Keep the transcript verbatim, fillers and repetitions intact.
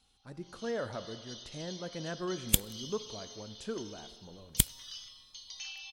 I declare, Hubbard, you're tanned like an aboriginal, and you look like one too, laughed Maloney.